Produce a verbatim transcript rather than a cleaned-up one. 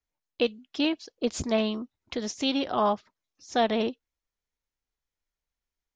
It gives its name to the city of Surrey.